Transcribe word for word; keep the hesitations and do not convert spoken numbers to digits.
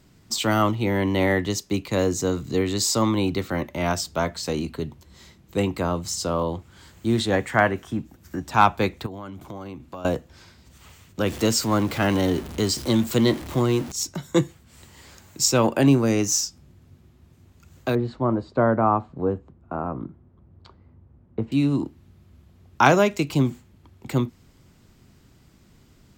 around here and there just because of there's just so many different aspects that you could think of. So usually I try to keep the topic to one point, but like this one kind of is infinite points. So anyways, I just want to start off with um, if you I like to com- com-